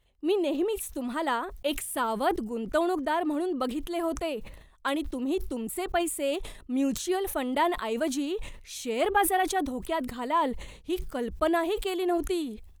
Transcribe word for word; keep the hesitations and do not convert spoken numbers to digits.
मी नेहमीच तुम्हाला एक सावध गुंतवणूकदार म्हणून बघितले होते आणि तुम्ही तुमचे पैसे म्युच्युअल फंडांऐवजी शेअर बाजाराच्या धोक्यात घालाल ही कल्पनाही केली नव्हती.